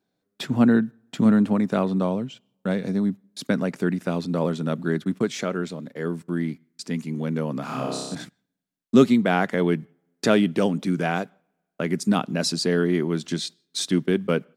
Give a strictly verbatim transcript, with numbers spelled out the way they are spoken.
two hundred thousand dollars, two hundred twenty thousand dollars, right? I think we spent like thirty thousand dollars in upgrades. We put shutters on every stinking window in the house. Looking back, I would tell you don't do that. Like, it's not necessary. It was just stupid, but